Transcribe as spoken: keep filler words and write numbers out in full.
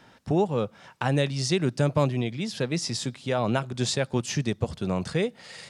pour euh, analyser le tympan d'une église. Vous savez, c'est ce qu'il y a en arc de cercle au-dessus des portes d'entrée.